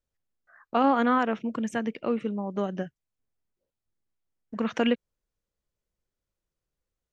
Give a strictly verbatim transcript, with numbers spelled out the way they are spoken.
اه انا اعرف، ممكن اساعدك قوي في الموضوع ده. ممكن اختار لك.